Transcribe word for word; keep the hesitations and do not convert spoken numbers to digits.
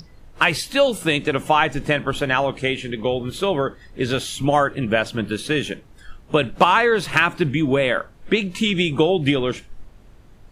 I still think that a five to ten percent allocation to gold and silver is a smart investment decision. But buyers have to beware. Big T V gold dealers